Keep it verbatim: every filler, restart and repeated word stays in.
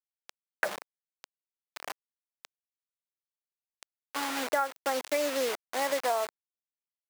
Oh, my dog's going crazy. Another dog.